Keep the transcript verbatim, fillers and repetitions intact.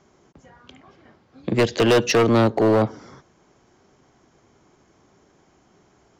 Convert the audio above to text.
вертолет черная акула